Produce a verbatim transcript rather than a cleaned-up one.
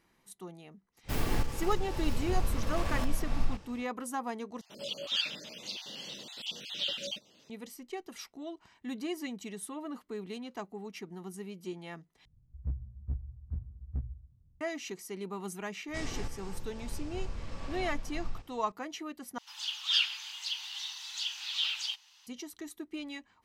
Эстонии. Сегодня эту идею обсуждала комиссия по культуре и образованию университетов, школ, людей, заинтересованных в появлении такого учебного заведения. Возвращающихся либо возвращающихся в Эстонию семей, но и о тех, кто оканчивает основную физической ступени